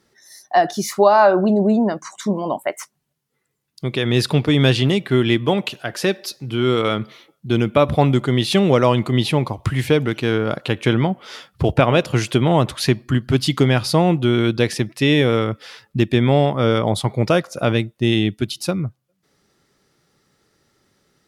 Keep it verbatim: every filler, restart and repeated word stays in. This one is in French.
euh, qui soit win-win pour tout le monde en fait. Ok, mais est-ce qu'on peut imaginer que les banques acceptent de, euh, de ne pas prendre de commission ou alors une commission encore plus faible que, qu'actuellement pour permettre justement à tous ces plus petits commerçants de, d'accepter euh, des paiements euh, en sans contact avec des petites sommes ?